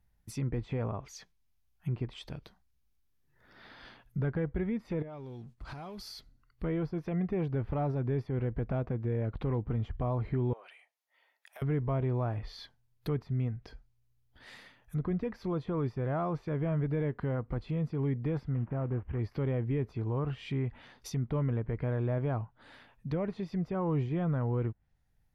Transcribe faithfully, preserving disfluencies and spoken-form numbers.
Sim pe ceilalți. Închid citatul. Dacă ai privit serialul House, păi o să-ți amintești de fraza deseori repetată de actorul principal Hugh Laurie. Everybody lies. Toți mint. În contextul acelui serial se avea în vedere că pacienții lui des minteau despre istoria vieții lor și simptomele pe care le aveau, deoarece simțeau o jenă ori